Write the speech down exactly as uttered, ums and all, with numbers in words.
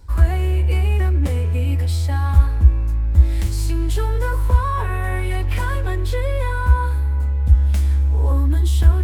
回忆的每一个夏，心中的花儿也开满枝桠，我们手